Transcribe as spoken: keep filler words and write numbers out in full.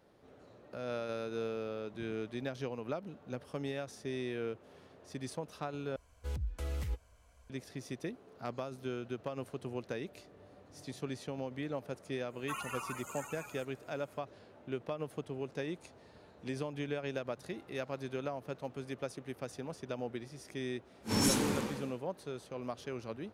euh, d'énergie renouvelable. La première, c'est euh, des centrales d'électricité à base de, de panneaux photovoltaïques. C'est une solution mobile en fait, qui abrite, en fait, c'est des conteneurs qui abritent à la fois le panneau photovoltaïque, les onduleurs et la batterie. Et à partir de là, en fait, on peut se déplacer plus facilement. C'est de la mobilité, ce qui est la plus innovante sur le marché aujourd'hui.